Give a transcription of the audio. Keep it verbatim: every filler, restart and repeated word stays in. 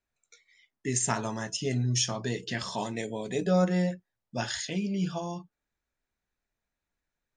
به سلامتی نوشابه که خانواده داره و خیلی ها